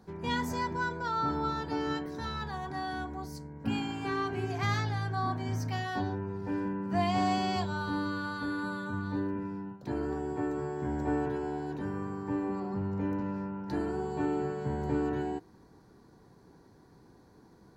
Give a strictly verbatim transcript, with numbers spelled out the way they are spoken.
Jeg ser på mågerne og kranerne, måske er vi alle, hvor vi skal være. Du, du, du, du, du.